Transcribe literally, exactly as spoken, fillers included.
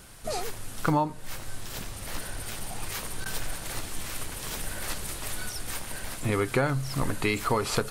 Come on. Here we go. Got my decoy set